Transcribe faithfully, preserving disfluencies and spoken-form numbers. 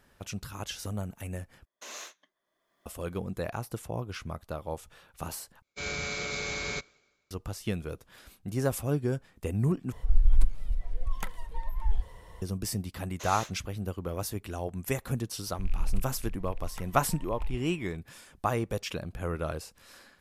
Tratsch und Tratsch, sondern eine Folge und der erste Vorgeschmack darauf, was so passieren wird. In dieser Folge, der nullten so ein bisschen die Kandidaten sprechen darüber, was wir glauben, wer könnte zusammenpassen, was wird überhaupt passieren, was sind überhaupt die Regeln bei Bachelor in Paradise.